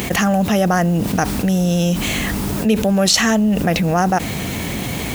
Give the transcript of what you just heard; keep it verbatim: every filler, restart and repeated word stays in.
ทางโรงพยาบาลแบบมีมีโปรโมชั่นหมายถึงว่าแบบ